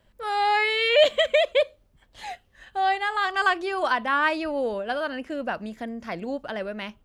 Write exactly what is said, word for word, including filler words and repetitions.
เฮ้ยเฮ้ยน่ารักน่ารักอยู่อ่ะได้อยู่แล้วตอนนั้นคือแบบมีคนถ่ายรูปอะไรไว้ไหม